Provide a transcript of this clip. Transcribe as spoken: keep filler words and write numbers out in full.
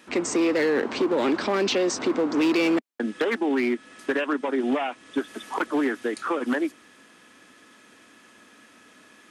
You can see there are people unconscious, people bleeding. And they believe that everybody left just as quickly as they could. Many